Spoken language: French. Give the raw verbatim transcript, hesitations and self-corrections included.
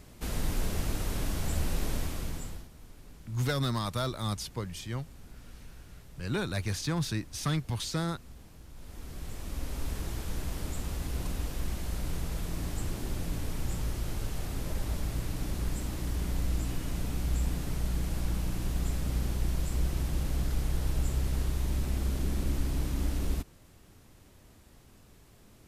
gouvernementale anti-pollution. Mais là, la question, c'est cinq pour cent